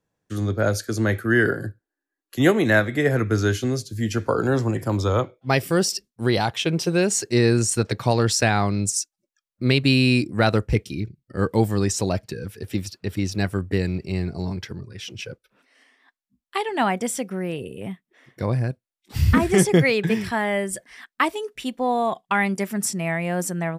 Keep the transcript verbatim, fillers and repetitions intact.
in the past because of my career. Can you help me navigate how to position this to future partners when it comes up? My first reaction to this is that the caller sounds maybe rather picky or overly selective if he's if he's never been in a long-term relationship. I don't know. I disagree. Go ahead. I disagree because I think people are in different scenarios in their